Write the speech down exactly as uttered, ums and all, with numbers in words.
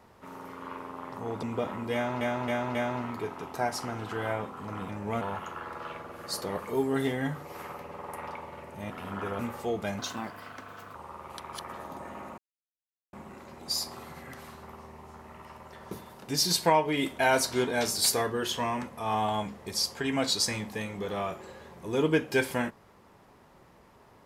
Hold the button down, down, down, down, get the task manager out, and then we can run. Start over here, and, and get a full benchmark. This is probably as good as the Starburst ROM. Um, it's pretty much the same thing, but uh, a little bit different.